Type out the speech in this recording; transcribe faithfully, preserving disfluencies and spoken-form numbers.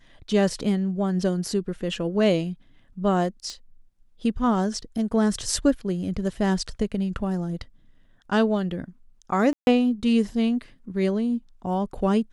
just in one's own superficial way, but... He paused and glanced swiftly into the fast-thickening twilight. I wonder, are they, do you think, really, all quite